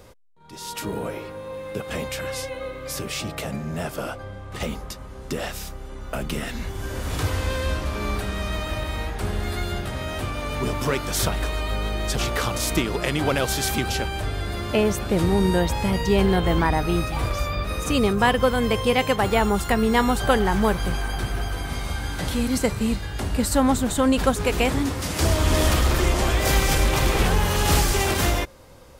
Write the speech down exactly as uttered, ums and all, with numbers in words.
Destroy the paintress, so she can never paint death again. We'll break the cycle, so she can't steal anyone else's future. Este mundo está lleno de maravillas. Sin embargo, donde quiera que vayamos, caminamos con la muerte. ¿Quieres decir que somos los únicos que quedan?